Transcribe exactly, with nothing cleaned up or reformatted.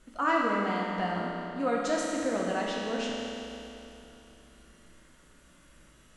If I were a man, Belle, you are just the girl that I should worship.